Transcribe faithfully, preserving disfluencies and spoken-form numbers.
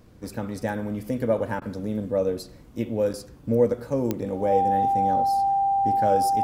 those companies down. And when you think about what happened to Lehman Brothers, it was more the code in a way than anything else, because it